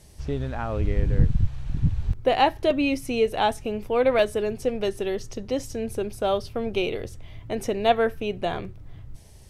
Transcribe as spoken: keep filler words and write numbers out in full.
seen an alligator. The F W C is asking Florida residents and visitors to distance themselves from gators and to never feed them.